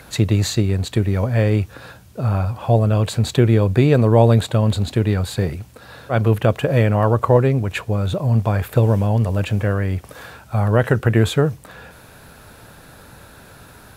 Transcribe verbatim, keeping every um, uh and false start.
C D C in Studio A, uh, Hall and Oates in Studio B, and the Rolling Stones in Studio C. I moved up to A and R Recording, which was owned by Phil Ramone, the legendary uh, record producer.